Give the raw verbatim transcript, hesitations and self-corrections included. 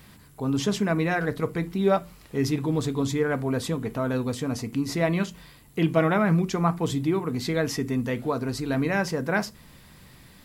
Cuando se hace una mirada retrospectiva, es decir, cómo se considera la población que estaba en la educación hace quince años, el panorama es mucho más positivo porque llega al setenta y cuatro, es decir, la mirada hacia atrás